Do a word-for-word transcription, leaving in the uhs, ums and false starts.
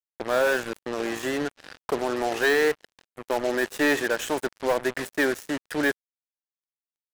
fromage, de son origine, comment le manger. Dans mon métier, j'ai la chance de pouvoir déguster aussi tous les